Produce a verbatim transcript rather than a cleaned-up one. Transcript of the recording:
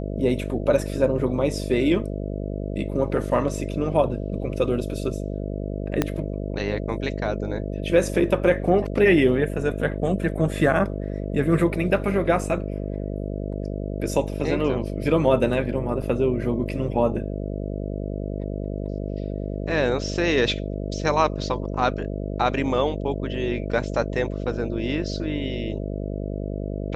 E aí, tipo, parece que fizeram um jogo mais feio e com uma performance que não roda no computador das pessoas. Aí, tipo... Aí é complicado, né? Se eu tivesse feito a pré-compra, aí eu ia fazer a pré-compra, ia confiar, ia ver um jogo que nem dá pra jogar, sabe? O pessoal tá fazendo... Então. Virou moda, né? Virou moda fazer o jogo que não roda. É, não sei, acho que, sei lá, o pessoal abre, abre mão um pouco de gastar tempo fazendo isso e...